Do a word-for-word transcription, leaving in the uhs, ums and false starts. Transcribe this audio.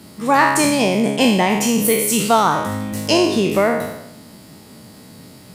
Grafton Inn in nineteen sixty-five. Innkeeper.